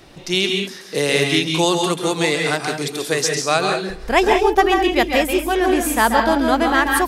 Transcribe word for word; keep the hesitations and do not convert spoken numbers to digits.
Eh, di incontro come anche questo festival. Tra gli appuntamenti più attesi quello di sabato nove marzo